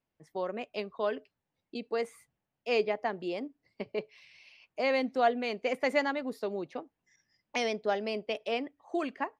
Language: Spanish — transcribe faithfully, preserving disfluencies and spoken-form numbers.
transforme en Hulk y pues ella también, eventualmente, esta escena me gustó mucho, eventualmente en Hulka,